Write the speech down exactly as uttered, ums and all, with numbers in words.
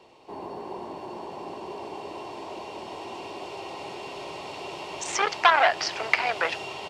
Sid Barrett from Cambridge.